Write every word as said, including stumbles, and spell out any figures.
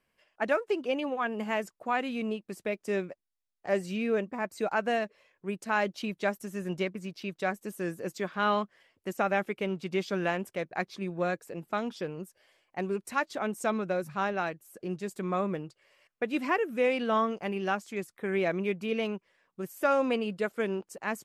I don't think anyone has quite a unique perspective as you and perhaps your other retired Chief Justices and Deputy Chief Justices as to how the South African judicial landscape actually works and functions. And we'll touch on some of those highlights in just a moment. But you've had a very long and illustrious career. I mean, you're dealing with so many different aspects